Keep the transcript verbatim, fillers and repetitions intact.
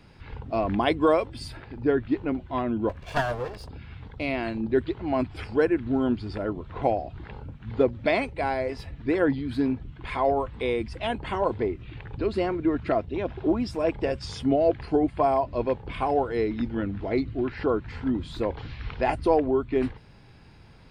Uh, my grubs, they're getting them on Rapalas, and they're getting them on threaded worms, as I recall. The bank guys, they are using power eggs and power bait. Those Amador trout, they have always liked that small profile of a power egg, either in white or chartreuse. So that's all working.